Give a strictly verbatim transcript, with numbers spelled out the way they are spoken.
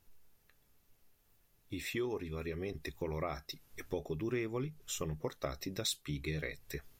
I fiori variamente colorati e poco durevoli sono portati da spighe erette.